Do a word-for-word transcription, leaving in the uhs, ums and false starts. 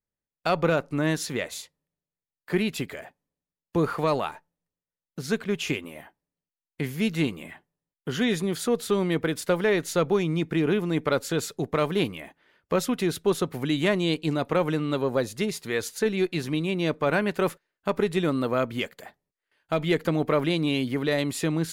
Обратная связь. Критика. Похвала. Заключение. Введение. Жизнь в социуме представляет собой непрерывный процесс управления, по сути, способ влияния и направленного воздействия с целью изменения параметров определенного объекта. Объектом управления являемся мы